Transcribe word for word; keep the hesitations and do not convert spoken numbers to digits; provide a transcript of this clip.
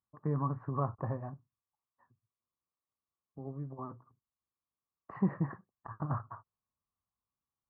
Famous हुआ था यार। वो भी बहुत। हाँ,